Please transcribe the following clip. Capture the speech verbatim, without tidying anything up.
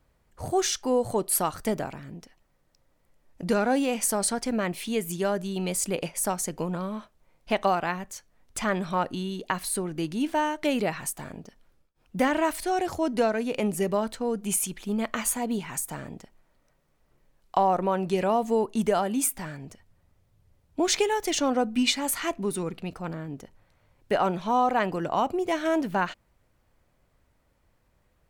خشک و خودساخته دارند. دارای احساسات منفی زیادی مثل احساس گناه، حقارت، تنهایی، افسردگی و غیره هستند. در رفتار خود دارای انضباط و دیسیپلین عصبی هستند. آرمانگرا و ایدئالیستند. مشکلاتشان را بیش از حد بزرگ می کنند. به آنها رنگ و لعاب می دهند و